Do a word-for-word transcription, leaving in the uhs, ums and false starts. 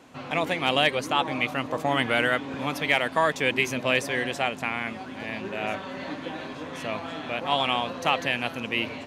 I don't think my leg was stopping me from performing better. Once we got our car to a decent place, we were just out of time. And uh, so, but all in all, top ten, nothing to be